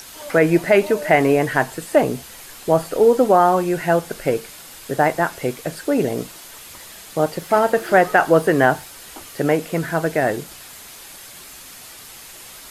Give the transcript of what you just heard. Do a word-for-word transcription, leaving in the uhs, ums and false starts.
where you paid your penny and had to sing, whilst all the while you held the pig, without that pig a-squealing. Well, to Father Fred that was enough to make him have a go.